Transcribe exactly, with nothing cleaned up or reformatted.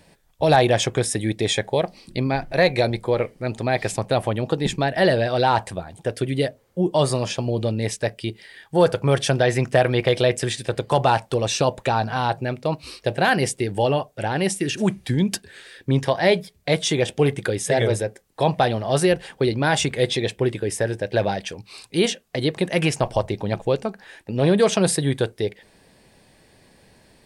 aláírások összegyűjtésekor, én már reggel, mikor, nem tudom, elkezdtem a telefon nyomkodni, és már eleve a látvány, tehát hogy ugye azonos a módon néztek ki. Voltak merchandising termékeik leegyszerűsített, tehát a kabáttól a sapkán át, nem tudom. Tehát ránéztél vala, ránéztél, és úgy tűnt, mintha egy egységes politikai szervezet igen. kampányon azért, hogy egy másik egységes politikai szervezetet leváltson. És egyébként egész nap hatékonyak voltak, nagyon gyorsan összegyűjtötték,